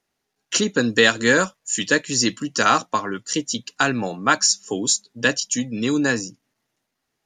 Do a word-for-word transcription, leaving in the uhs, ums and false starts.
Kippenberger fut accusé plus tard par le critique allemand Max Faust d'attitude néo-nazie.